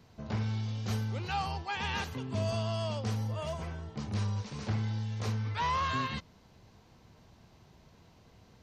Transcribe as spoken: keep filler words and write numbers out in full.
with nowhere to go.